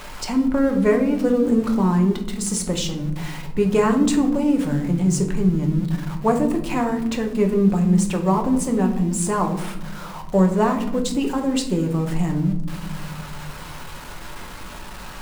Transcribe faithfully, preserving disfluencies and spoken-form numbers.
temper very little inclined to suspicion, began to waver in his opinion whether the character given by Mister Robinson of himself, or that which the others gave of him,